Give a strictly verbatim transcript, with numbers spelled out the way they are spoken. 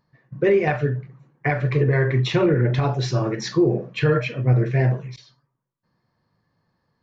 Many Afri- African American children are taught the song at school, church, or by their families.